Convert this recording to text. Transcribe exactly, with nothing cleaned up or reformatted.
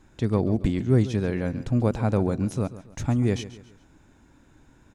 这个无比睿智的人通过他的文字穿越